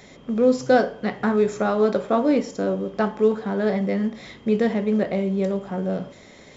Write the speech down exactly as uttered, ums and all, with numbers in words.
blue skirt like uh with flower the flower is the dark blue colour and then middle having the uh yellow colour